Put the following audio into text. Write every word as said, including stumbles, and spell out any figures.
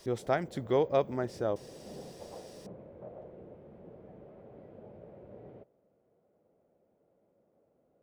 It was time to go up myself.